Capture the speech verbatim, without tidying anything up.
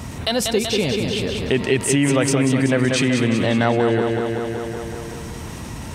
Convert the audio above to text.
and a state championship. It, it seemed like something you could never achieve, and, and now we're